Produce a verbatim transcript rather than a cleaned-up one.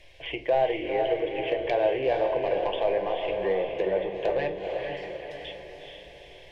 Sicari és el que estic fent cada dia, no? Com a responsable màxim de, de l'Ajuntament.